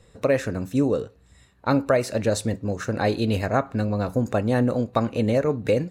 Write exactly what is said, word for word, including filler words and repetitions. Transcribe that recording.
presyo ng fuel. Ang price adjustment motion ay iniharap ng mga kumpanya noong pang Enero twenty